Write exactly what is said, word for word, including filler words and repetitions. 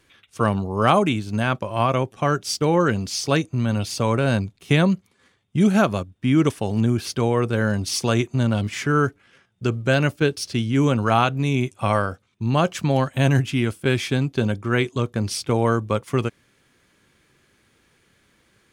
from Rowdy's Napa Auto Parts store in Slayton, Minnesota. And Kim, you have a beautiful new store there in Slayton, and I'm sure the benefits to you and Rodney are much more energy efficient and a great looking store. But for the